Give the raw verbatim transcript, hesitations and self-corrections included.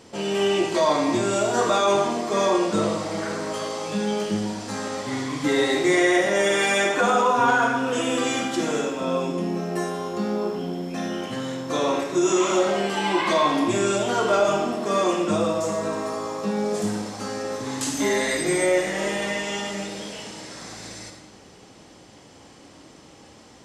Còn nhớ bóng con đường về nghe câu hát lý chờ mong. Còn thương còn nhớ bóng con đường về nghe